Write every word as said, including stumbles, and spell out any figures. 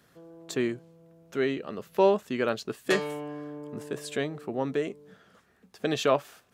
two, three on the fourth, you go down to the fifth on the fifth string for one beat. To finish off,